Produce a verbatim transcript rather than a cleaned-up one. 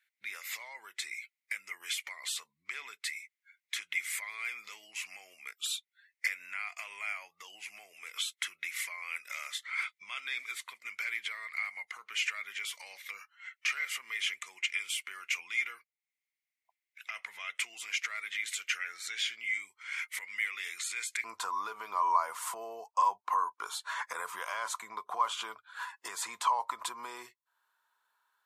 the authority and the responsibility to define those moments and not allow those moments to define us. My name is Clifton Pettyjohn. I'm a purpose strategist, author, transformation coach, and spiritual leader. I provide tools and strategies to transition you from merely existing to living a life full of purpose. And if you're asking the question, is he talking to me?